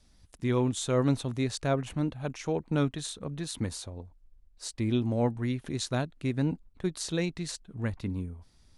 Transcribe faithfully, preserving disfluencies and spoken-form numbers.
The old servants of the establishment had short notice of dismissal. Still more brief is that given to its latest retinue.